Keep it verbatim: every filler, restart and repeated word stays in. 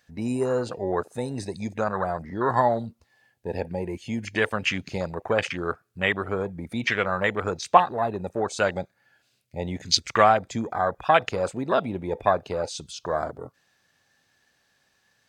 ideas or things that you've done around your home that have made a huge difference, you can request your neighborhood be featured in our neighborhood spotlight in the fourth segment, and you can subscribe to our podcast. We'd love you to be a podcast subscriber.